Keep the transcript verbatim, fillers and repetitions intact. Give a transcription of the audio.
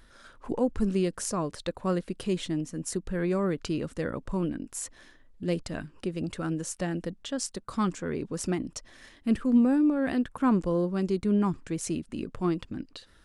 who openly exalt the qualifications and superiority of their opponents, later giving to understand that just the contrary was meant, and who murmur and grumble when they do not receive the appointment.